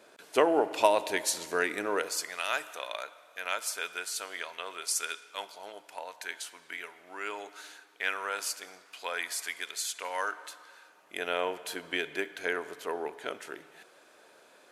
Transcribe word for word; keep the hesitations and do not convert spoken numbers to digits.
Third world politics is very interesting, and I thought, and I've said this, some of y'all know this, that Oklahoma politics would be a real interesting place to get a start, you know, to be a dictator of a third world country.